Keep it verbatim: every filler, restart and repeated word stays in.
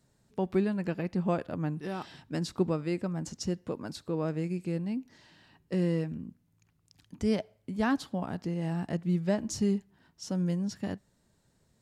hvor bølgerne går rigtig højt, og man, ja. man skubber væk, og man tager tæt på, man skubber væk igen, ikke? Øh, det, jeg tror, at det er, at vi er vant til som mennesker, at